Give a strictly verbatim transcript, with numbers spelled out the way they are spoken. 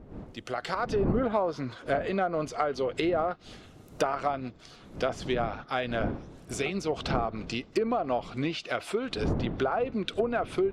Die Plakate in Mülhausen erinnern uns also eher daran, dass wir eine Sehnsucht haben, die immer noch nicht erfüllt ist, die bleibend unerfüllt